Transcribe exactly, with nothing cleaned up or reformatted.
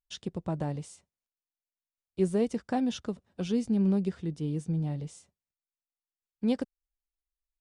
камешки попадались. Из-за этих камешков жизни многих людей изменялись. Некоторые